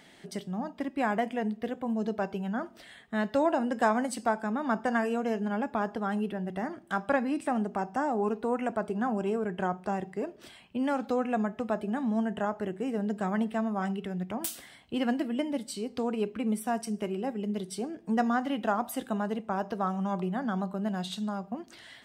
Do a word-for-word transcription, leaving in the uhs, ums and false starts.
வச்சிரணும். திருப்பி அடகுல வந்து திருப்பும் போது பார்த்தீங்கன்னா தோடை வந்து கவனித்து பார்க்காம மற்ற நகையோடு இருந்தனால பார்த்து வாங்கிட்டு வந்துட்டேன். அப்புறம் வீட்டில் வந்து பார்த்தா ஒரு தோடில் பார்த்திங்கன்னா ஒரே ஒரு ட்ராப் தான் இருக்குது, இன்னொரு தோடில் மட்டும் பார்த்திங்கன்னா மூணு ட்ராப் இருக்குது. இது வந்து கவனிக்காமல் வாங்கிட்டு வந்துட்டோம். இது வந்து விழுந்துருச்சு, தோடு எப்படி மிஸ் ஆச்சுன்னு தெரியல, விழுந்துருச்சு. இந்த மாதிரி ட்ராப்ஸ் இருக்க மாதிரி பார்த்து வாங்கணும் அப்படின்னா நமக்கு வந்து நஷ்டமாகும்.